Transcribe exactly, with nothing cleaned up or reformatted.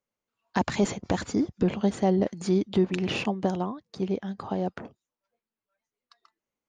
Après cette partie, Paul Russell dit de Wilt Chamberlain qu'il est incroyable.